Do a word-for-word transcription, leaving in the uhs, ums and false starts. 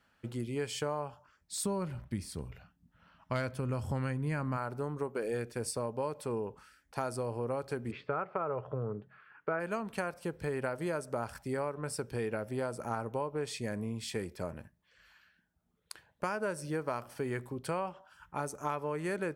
گیری شاه صلح بی صلح. آیت الله خمینی هم مردم رو به اعتصابات و تظاهرات بیشتر فراخوند و اعلام کرد که پیروی از بختیار مثل پیروی از اربابش یعنی شیطانه. بعد از یه وقفه کوتاه از اوایل